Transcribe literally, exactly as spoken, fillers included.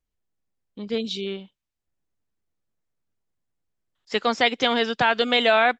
Entendi. Você consegue ter um resultado melhor